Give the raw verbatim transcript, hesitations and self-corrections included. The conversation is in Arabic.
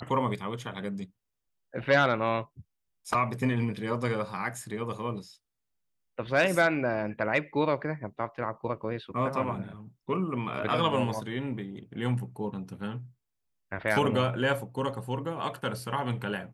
الكورة ما بيتعودش على الحاجات دي. فعلا اه. صعب تنقل من رياضة عكس رياضة خالص. طب صحيح بقى، بس ان انت لعيب كوره وكده، يعني بتعرف تلعب كوره كويس اه وبتاع طبعا ولا؟ يعني كل ما بجد اغلب والله. المصريين بي... ليهم في الكورة، انت فاهم. انا فعلا اه. فرجة ليا في الكورة كفرجة اكتر الصراحة من كلاعب.